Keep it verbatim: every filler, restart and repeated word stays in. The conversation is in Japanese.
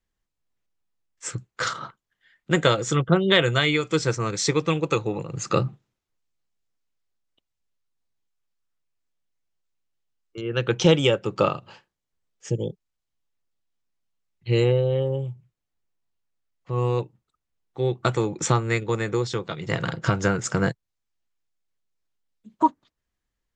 そっか。なんか、その考える内容としては、そのなんか仕事のことがほぼなんですか？えー、なんかキャリアとか、その、へえ、こう、こう、あとさんねんごねんどうしようかみたいな感じなんですかね。